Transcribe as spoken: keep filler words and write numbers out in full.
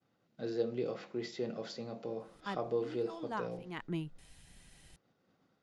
Assembly of Christians of Singapore, I Harbourville Hotel. Laughing at me.